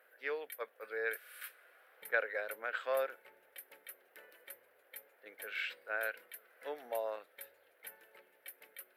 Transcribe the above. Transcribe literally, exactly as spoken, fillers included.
fuel para poder carregar melhor. Tem que ajustar o modo